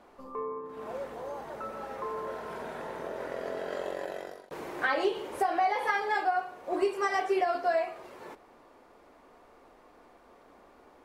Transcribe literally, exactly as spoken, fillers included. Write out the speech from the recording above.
आई, सम्याला सांग ना ग, उगीच मला चिडवतोय.